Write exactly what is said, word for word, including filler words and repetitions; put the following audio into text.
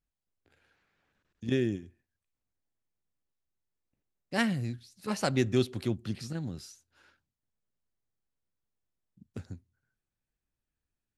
E aí? Ah, vai saber Deus porque o Pix, né, moço?